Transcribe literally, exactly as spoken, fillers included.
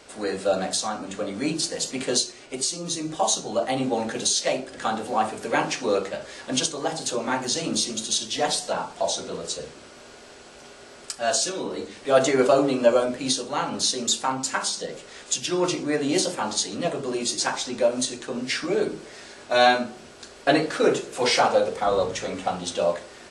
with um, excitement when he reads this, because it seems impossible that anyone could escape the kind of life of the ranch worker, and just a letter to a magazine seems to suggest that possibility. Uh, similarly, the idea of owning their own piece of land seems fantastic. To George it really is a fantasy. He never believes it's actually going to come true. Um, and it could foreshadow the parallel between Candy's dog